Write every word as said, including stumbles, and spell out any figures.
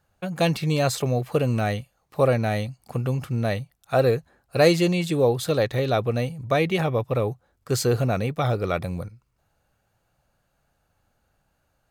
गान्धीनि आश्रमआव फोरोंनाय, फरायनाय, खुन्दुं थुननाय आरो रायजोनि जिउआव सोलायथाय लाबोनाय बायदि हाबाफोराव गोसो होनानै बाहागो लादोंमोन।